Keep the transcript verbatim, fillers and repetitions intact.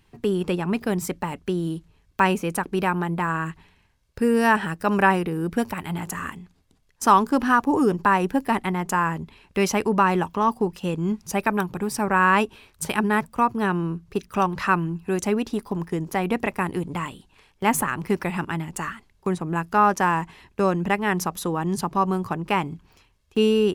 ปีแต่ยังไม่เกินสิบแปดปีไปเสียจากบิดามารดาเพื่อหากำไรหรือเพื่อการอนาจารสองคือพาผู้อื่นไปเพื่อการอนาจารโดยใช้อุบายหลอกล่อขู่เข็นใช้กำลังประทุษร้ายใช้อำนาจครอบงำผิดคลองธรรมหรือใช้วิธีข่มขืนใจด้วยประการอื่นใดและสามคือกระทำอนาจารคุณสมรักก็จะโดนพนักงานสอบสวนสภ.เมืองขอนแก่นที่